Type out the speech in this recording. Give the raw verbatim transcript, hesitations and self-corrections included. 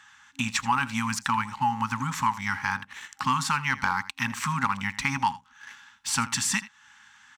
Each one of you is going home with a roof over your head, clothes on your back, and food on your table. So to sit